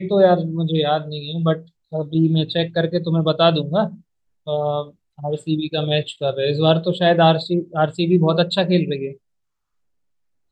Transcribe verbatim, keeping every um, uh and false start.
तो यार मुझे याद नहीं है, बट अभी मैं चेक करके तुम्हें बता दूंगा। आरसीबी का मैच कर रहे हैं इस बार, तो शायद आरसी आरसीबी बहुत अच्छा खेल रही है।